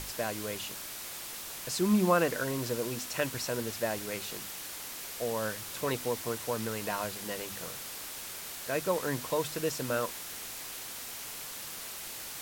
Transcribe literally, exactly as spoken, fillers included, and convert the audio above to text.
its valuation. Assume you wanted earnings of at least ten percent of this valuation, or twenty-four point four million dollars of net income. Geico earned close to this amount